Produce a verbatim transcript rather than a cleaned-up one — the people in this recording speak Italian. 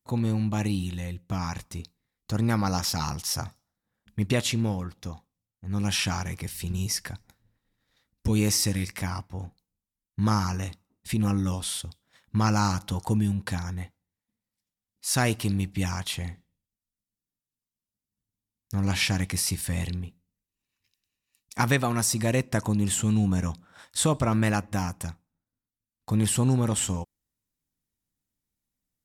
come un barile il party. Torniamo alla salsa. Mi piaci molto e non lasciare che finisca. Puoi essere il capo, male fino all'osso, malato come un cane. Sai che mi piace. Non lasciare che si fermi. Aveva una sigaretta con il suo numero, sopra me l'ha data, con il suo numero sopra.